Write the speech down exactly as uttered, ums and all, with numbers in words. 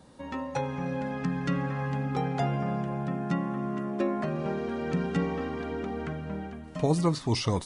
Pozdrav slušaoci,